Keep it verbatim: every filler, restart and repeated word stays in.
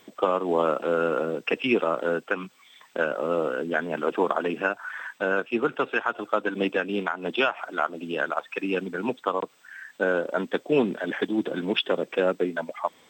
أفكار وكثيرة تم يعني العثور عليها في ظل تصريحات القادة الميدانيين عن نجاح العملية العسكرية. من المفترض أن تكون الحدود المشتركة بين محافظة